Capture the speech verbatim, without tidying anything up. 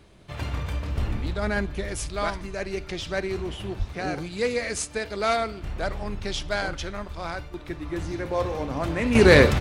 میدانند که اسلام وقتی در یک کشوری رسوخ کرد، روحیه استقلال در اون کشور چنان خواهد بود که دیگه زیر بار اونها نمیره.